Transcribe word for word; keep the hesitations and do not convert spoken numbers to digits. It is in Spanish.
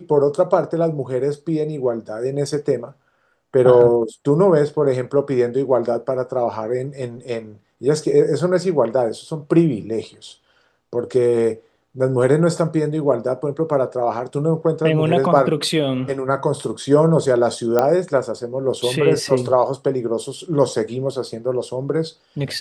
por otra parte, las mujeres piden igualdad en ese tema, pero ajá. tú no ves, por ejemplo, pidiendo igualdad para trabajar en... en, en y es que eso no es igualdad, eso son privilegios, porque las mujeres no están pidiendo igualdad, por ejemplo, para trabajar. Tú no encuentras En una mujeres bar- construcción. en una construcción, o sea, las ciudades las hacemos los Sí, hombres, los sí. trabajos peligrosos los seguimos haciendo los hombres.